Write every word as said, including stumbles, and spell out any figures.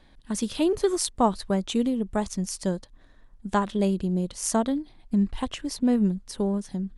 As he came to the spot where Julie Le Breton stood, that lady made a sudden, impetuous movement towards him.